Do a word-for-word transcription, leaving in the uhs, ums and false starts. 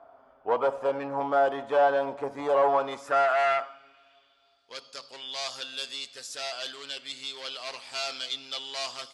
وبث منهما رجالا كثيرا ونساء واتقوا الله الذي تساءلون به والأرحام إن الله